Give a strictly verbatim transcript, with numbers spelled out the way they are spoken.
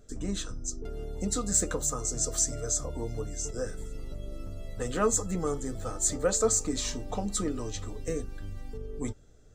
investigations into the circumstances of Sylvester Oromoli's death. Nigerians are demanding that Sylvester's case should come to a logical end,